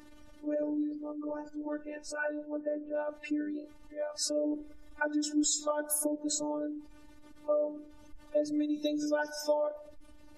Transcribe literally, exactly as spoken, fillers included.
Well, there's no going to work inside and want that job, period. Yeah. So I just would start to focus on um, as many things as I thought